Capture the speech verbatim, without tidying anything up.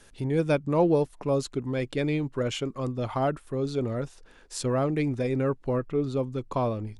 He knew that no wolf claws could make any impression on the hard frozen earth surrounding the inner portals of the colony.